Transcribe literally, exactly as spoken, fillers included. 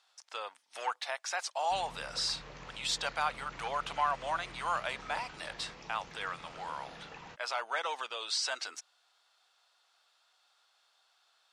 the vortex, that's all of this. When you step out your door tomorrow morning, you're a magnet out there in the world. As I read over those sentences,